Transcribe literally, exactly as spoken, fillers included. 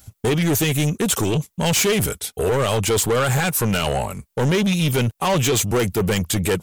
Maybe you're thinking, it's cool, I'll shave it, or I'll just wear a hat from now on, or maybe even, I'll just break the bank to get